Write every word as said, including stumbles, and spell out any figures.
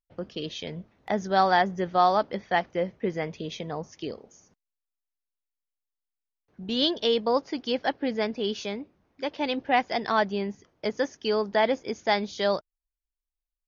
application, as well as develop effective presentational skills. Being able to give a presentation that can impress an audience is a skill that is essential